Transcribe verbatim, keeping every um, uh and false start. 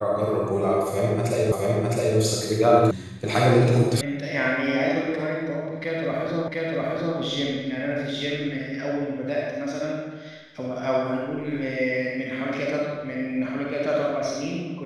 جرب والعب، فاهم؟ هتلاقي فاهم هتلاقي نفسك رجعت في الحاجه اللي انت كنت انت يعني عايز اقول لك كمان، انت ممكن كده تلاحظها كده تلاحظها في الجيم. يعني انا في الجيم اول ما بدات مثلا، او او هنقول من حوالي كده تلات من حوالي كده تلات اربع سنين